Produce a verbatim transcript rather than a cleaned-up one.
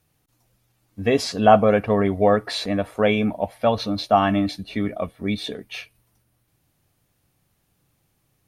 This laboratory works in the frame of Felsenstein Institute of Research.